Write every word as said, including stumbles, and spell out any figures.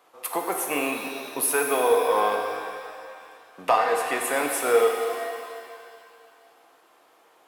Tako kot sem usedel uh, danes, kje sem se